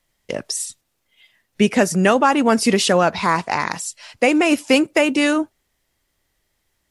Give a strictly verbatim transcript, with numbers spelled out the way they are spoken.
relationships because nobody wants you to show up half-ass. They may think they do,